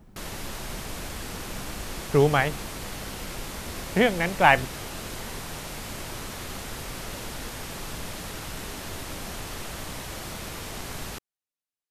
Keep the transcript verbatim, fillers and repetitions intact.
รู้ไหมเรื่องนั้นกลาย